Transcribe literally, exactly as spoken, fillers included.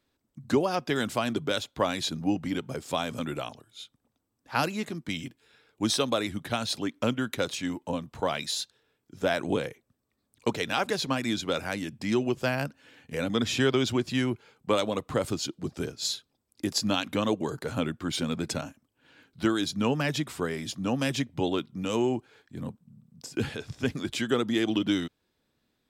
Go out there and find the best price, and we'll beat it by five hundred dollars. How do you compete with somebody who constantly undercuts you on price that way? Okay, now I've got some ideas about how you deal with that, and I'm going to share those with you, but I want to preface it with this. It's not going to work one hundred percent of the time. There is no magic phrase, no magic bullet, no, you know, thing that you're going to be able to do